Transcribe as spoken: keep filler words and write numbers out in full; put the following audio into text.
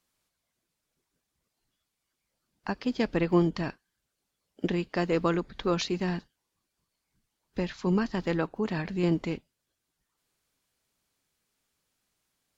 Aquella pregunta, rica de voluptuosidad, perfumada de locura ardiente,